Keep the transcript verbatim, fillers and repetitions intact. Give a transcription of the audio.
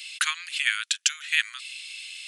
Come here to do him.